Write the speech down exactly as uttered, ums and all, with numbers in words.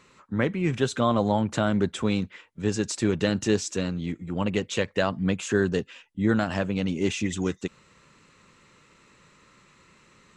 Maybe you've just gone a long time between visits to a dentist and you, you want to get checked out and make sure that you're not having any issues with the